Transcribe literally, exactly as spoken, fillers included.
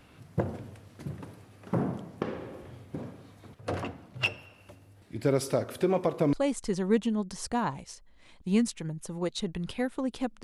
I teraz tak, w tym apartamencie placed his original disguise, the instruments of which had been carefully kept